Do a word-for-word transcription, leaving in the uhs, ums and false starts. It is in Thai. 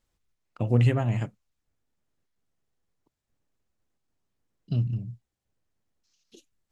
ของคุณคิดว่าไงครับอืมอืม